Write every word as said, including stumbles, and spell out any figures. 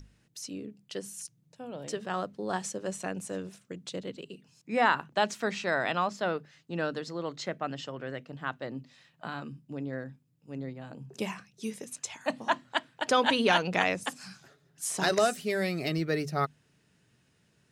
So you just totally develop less of a sense of rigidity. Yeah, that's for sure. And also, you know, there's a little chip on the shoulder that can happen um, when you're when you're young. Yeah, youth is terrible. Don't be young, guys. Sucks. I love hearing anybody talk